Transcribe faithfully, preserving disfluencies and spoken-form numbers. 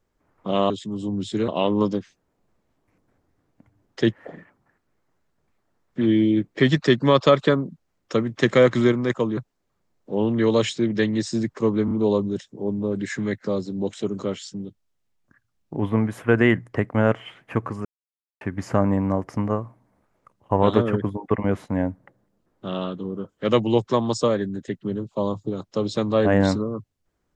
Aa, uzun bir süre anladım. Tek, e, peki tekme atarken tabii tek ayak üzerinde kalıyor. Onun yol açtığı bir dengesizlik problemi de olabilir. Onu da düşünmek lazım boksörün karşısında. Uzun bir süre değil. Tekmeler çok hızlı. Şey, bir saniyenin altında. Havada Aha, çok evet. uzun durmuyorsun yani. Ha, doğru. Ya da bloklanması halinde tekmenin falan filan. Tabii sen daha iyi bilirsin Aynen. ama.